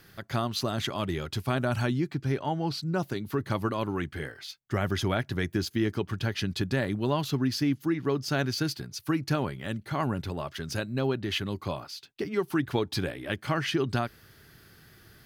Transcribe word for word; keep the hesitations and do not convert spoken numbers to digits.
com slash audio to find out how you could pay almost nothing for covered auto repairs. Drivers who activate this vehicle protection today will also receive free roadside assistance, free towing, and car rental options at no additional cost. Get your free quote today at carshield dot com.